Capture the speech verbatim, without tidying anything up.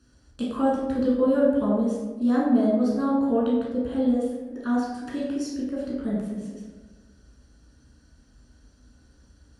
According to the royal promise, the young man was now called into the palace and asked to take his pick of the princesses.